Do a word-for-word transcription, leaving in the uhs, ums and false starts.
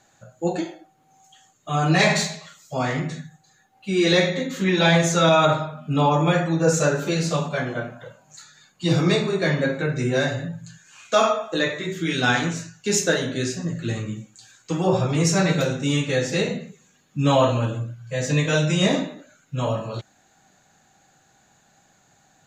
Okay. Uh, next point कि electric field lines are normal to the surface of conductor, कि हमें कोई conductor दिया है तब इलेक्ट्रिक फील्ड लाइंस किस तरीके से निकलेंगी, तो वो हमेशा निकलती हैं कैसे, नॉर्मली। कैसे निकलती हैं, नॉर्मल।